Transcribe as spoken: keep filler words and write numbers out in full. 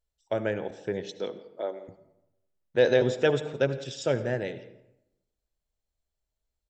I may not have finished them. Um, there, there was there was there was just so many.